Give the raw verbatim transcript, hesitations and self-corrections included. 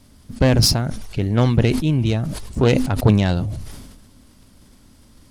persa que el nombre India fue acuñado.